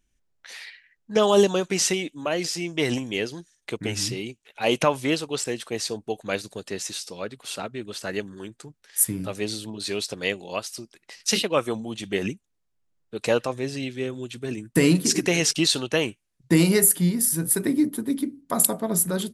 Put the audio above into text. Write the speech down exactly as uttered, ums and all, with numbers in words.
Não, Alemanha eu pensei mais em Berlim mesmo, que eu Uhum. pensei. Aí talvez eu gostaria de conhecer um pouco mais do contexto histórico, sabe? Eu gostaria muito. Sim. Talvez os museus também eu gosto. Você chegou a ver o Muro de Berlim? Eu quero talvez ir ver o Muro de Berlim. Tem Diz que que tem resquício, não tem? tem resquícios. Você tem que, você tem que passar pela cidade